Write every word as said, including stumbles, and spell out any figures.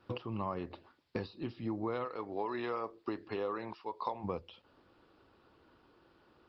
tonight, as if you were a warrior preparing for combat.